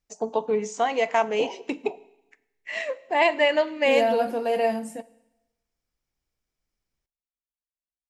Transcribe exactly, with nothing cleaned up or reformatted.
com um pouco de sangue e acabei perdendo Criando a medo. tolerância.